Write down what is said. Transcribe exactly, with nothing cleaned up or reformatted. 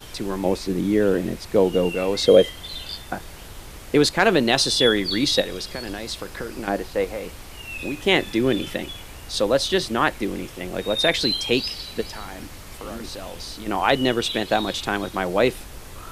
to her most of the year, and it's go, go, go. So it, uh, it was kind of a necessary reset. It was kind of nice for Kurt and I to say, hey, we can't do anything. So let's just not do anything. Like, let's actually take the time for ourselves. You know, I'd never spent that much time with my wife